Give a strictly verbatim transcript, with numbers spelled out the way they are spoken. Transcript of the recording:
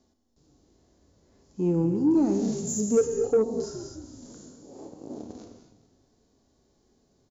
И у меня есть сберкот.